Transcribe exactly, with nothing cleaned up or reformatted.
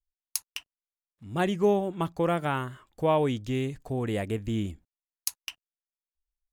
Marigũ makũraga kwa ũingĩ kũrĩa Gĩthii.